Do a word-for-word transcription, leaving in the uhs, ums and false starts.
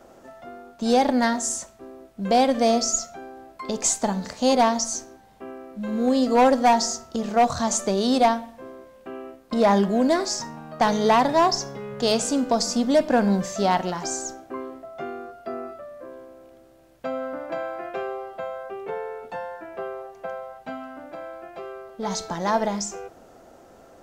tiernas, verdes, extranjeras, muy gordas y rojas de ira, y algunas tan largas que es imposible pronunciarlas. Las palabras